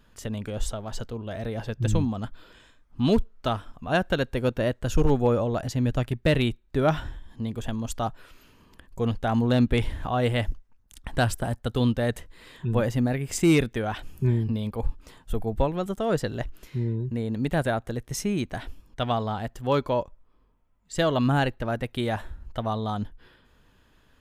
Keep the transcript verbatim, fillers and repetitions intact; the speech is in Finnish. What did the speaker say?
se niin kuin jossain vaiheessa tulee eri asioiden mm. summana. Mutta ajatteletteko te, että suru voi olla esimerkiksi jotakin perittyä, niin kuin semmoista, kun tämä on mun lempiaihe tästä, että tunteet mm. voi esimerkiksi siirtyä mm. niin kuin sukupolvelta toiselle, mm. niin mitä te ajattelitte siitä tavallaan, että voiko se olla määrittävä tekijä tavallaan